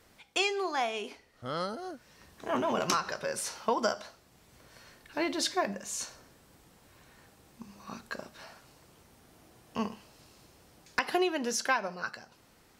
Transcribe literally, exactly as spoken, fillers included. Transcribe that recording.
Inlay. Huh? I don't know what a mock-up is. Hold up. How do you describe this? Mock-up. Mm. I couldn't even describe a mock-up.